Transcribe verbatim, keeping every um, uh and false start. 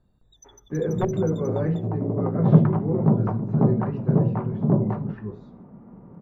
Der Ermittler überreicht dem überraschten Wohnungsbesitzer den richterlichen Durchsuchungsbeschluss.